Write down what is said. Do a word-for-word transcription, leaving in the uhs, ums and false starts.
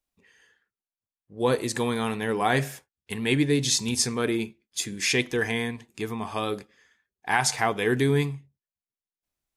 what is going on in their life, and maybe they just need somebody to shake their hand, give them a hug, ask how they're doing,